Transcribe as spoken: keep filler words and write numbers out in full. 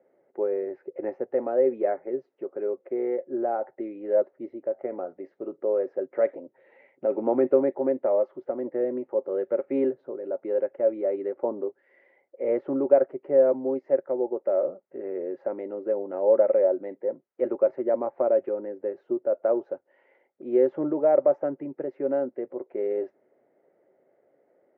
Pues en este tema de viajes, yo creo que la actividad física que más disfruto es el trekking. En algún momento me comentabas justamente de mi foto de perfil, sobre la piedra que había ahí de fondo. Es un lugar que queda muy cerca a Bogotá, eh, es a menos de una hora realmente. El lugar se llama Farallones de Sutatausa y es un lugar bastante impresionante porque es